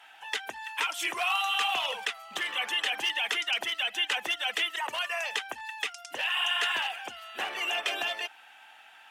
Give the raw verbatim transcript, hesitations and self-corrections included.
How she roll? Ginger, ginger, ginger, ginger, ginger, ginger, ginger, ginger, money. Yeah. Let me, let me, let me.